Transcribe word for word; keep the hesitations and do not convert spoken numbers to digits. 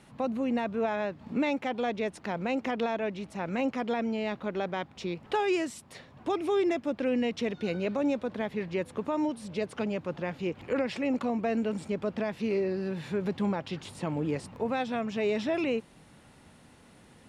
Podwójna była męka dla dziecka, męka dla rodzica, męka dla mnie jako dla babci. To jest podwójne, potrójne cierpienie, bo nie potrafisz dziecku pomóc, dziecko nie potrafi, roślinką będąc, nie potrafi wytłumaczyć, co mu jest. Uważam, że jeżeli